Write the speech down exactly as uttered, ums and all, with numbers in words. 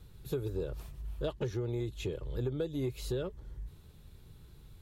Tebda aqjun yečča, lmal yeksa,